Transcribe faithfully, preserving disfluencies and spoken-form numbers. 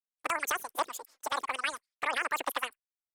Часі, зиркнувши, чекали спокійного нормальня, король рано пошук сказав.